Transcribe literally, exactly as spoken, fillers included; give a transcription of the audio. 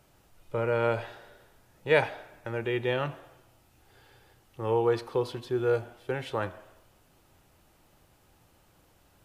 But uh, yeah, another day down. A little ways closer to the finish line.